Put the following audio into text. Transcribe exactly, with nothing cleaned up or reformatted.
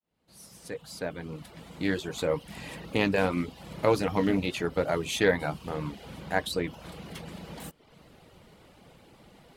six, seven years or so. And um, I wasn't a homeroom teacher, but I was sharing a, um, actually,